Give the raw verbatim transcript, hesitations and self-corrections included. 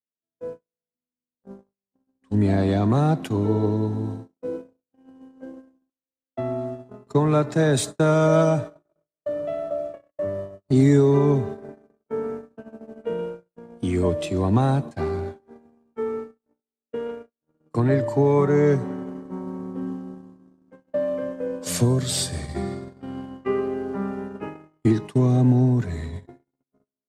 Tu mi hai amato con la testa, io, io ti ho amata con il cuore, forse il tuo amore